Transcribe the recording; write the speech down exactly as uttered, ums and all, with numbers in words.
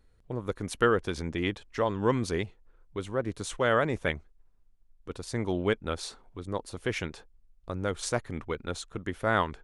One of the conspirators, indeed, John Rumsey, was ready to swear anything, but a single witness was not sufficient, and no second witness could be found.